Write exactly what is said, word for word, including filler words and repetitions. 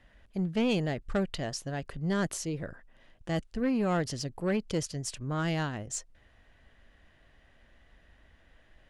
In vain I protest that I could not see her. That three yards is a great distance to my eyes.